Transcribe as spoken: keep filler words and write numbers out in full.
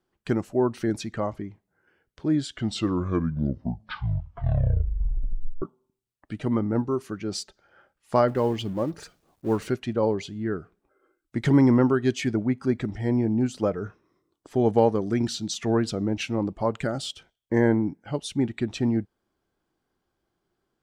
can afford fancy coffee, please consider heading over to become a member for just five dollars a month or fifty dollars a year. Becoming a member gets you the weekly companion newsletter full of all the links and stories I mentioned on the podcast and helps me to continue